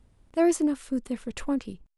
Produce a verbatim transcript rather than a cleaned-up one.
There is enough food there for twenty.